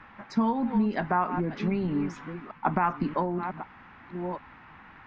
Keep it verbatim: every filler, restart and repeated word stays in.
told me about your dreams, about the old